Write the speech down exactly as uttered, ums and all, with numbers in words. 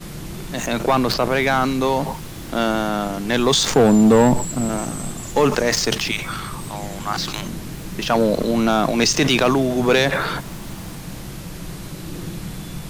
eh, quando sta pregando eh, nello sfondo, eh, oltre a esserci una, diciamo un, un'estetica lugubre,